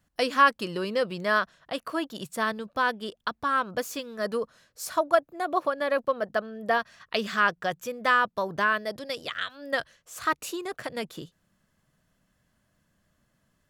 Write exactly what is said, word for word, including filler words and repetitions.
ꯑꯩꯍꯥꯛꯀꯤ ꯂꯣꯏꯅꯕꯤꯅ ꯑꯩꯈꯣꯏꯒꯤ ꯏꯆꯥꯅꯨꯄꯥꯒꯤ ꯑꯄꯥꯝꯕꯁꯤꯡ ꯑꯗꯨ ꯁꯧꯒꯠꯅꯕ ꯍꯣꯠꯅꯔꯛꯄ ꯃꯇꯝꯗ ꯑꯩꯍꯥꯛꯀ ꯆꯤꯟꯗꯥ ꯄꯥꯎꯗꯥꯅꯗꯨꯅ ꯌꯥꯝꯅ ꯁꯥꯊꯤꯅ ꯈꯠꯅꯈꯤ ꯫